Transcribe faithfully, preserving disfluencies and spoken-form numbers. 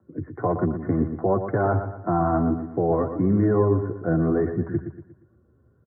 it's a Talking to Change podcast, and for emails in relation to